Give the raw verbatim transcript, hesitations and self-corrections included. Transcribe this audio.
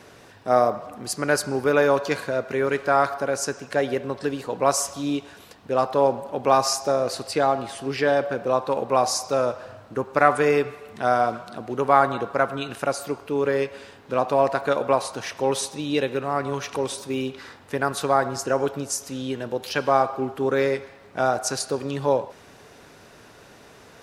My jsme dnes mluvili o těch prioritách, které se týkají jednotlivých oblastí. Byla to oblast sociálních služeb, byla to oblast dopravy, budování dopravní infrastruktury, byla to ale také oblast školství, regionálního školství, financování zdravotnictví nebo třeba kultury, cestovního